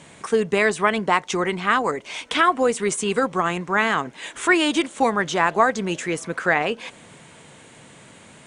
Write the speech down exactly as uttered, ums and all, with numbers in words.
Include Bears running back Jordan Howard, Cowboys receiver Brian Brown, free agent former Jaguar Demetrius McCray,